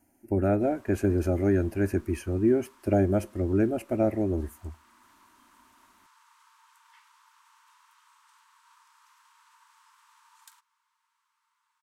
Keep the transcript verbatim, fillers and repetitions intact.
La temporada, que se desarrolla en trece episodios, trae más problemas para Rodolfo.